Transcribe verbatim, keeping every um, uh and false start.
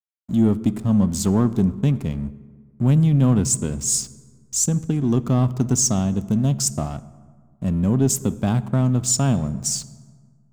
You have become absorbed in thinking. When you notice this, simply look off to the side of the next thought and notice the background of silence.